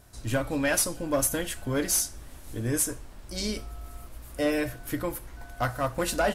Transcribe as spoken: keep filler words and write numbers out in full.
já começam com bastante cores, beleza? E é, ficam, a, a quantidade